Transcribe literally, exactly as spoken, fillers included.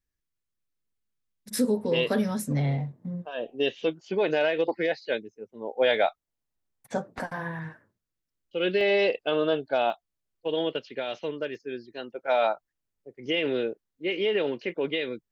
すごくわかで、りますね。うん、はい。で、す、すごい習い事増やしちゃうんですよ、その親が。そっか。それで、あの、なんか、子供たちが遊んだりする時間とか、なんかゲーム、家家でも結構ゲーム